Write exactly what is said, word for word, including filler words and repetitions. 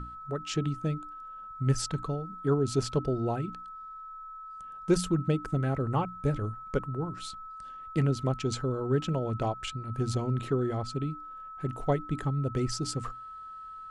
What should he think? Mystical, irresistible light? This would make the matter not better, but worse, inasmuch as her original adoption of his own curiosity had quite become the basis of her